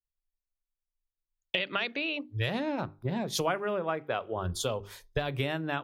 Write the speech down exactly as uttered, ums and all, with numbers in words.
It might be. Yeah, yeah. So I really like that one. So that, again, that